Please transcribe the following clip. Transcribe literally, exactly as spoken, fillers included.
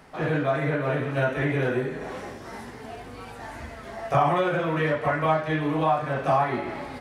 வரிகள் வருகின்றன தெரிகிறது. தமிழர்களுடைய பண்பாட்டில் உருவாகிற தாய்